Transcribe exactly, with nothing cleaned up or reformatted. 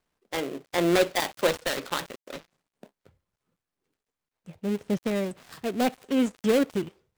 and, and make that choice very consciously. Thanks, Mister Sherry. All right, next is Jyoti.